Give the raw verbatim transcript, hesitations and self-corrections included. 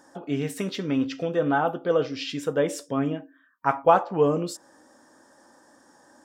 e recentemente condenado pela Justiça da Espanha a quatro anos